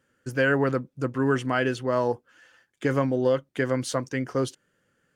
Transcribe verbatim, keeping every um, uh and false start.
there where the, the Brewers might as well give them a look, give them something close to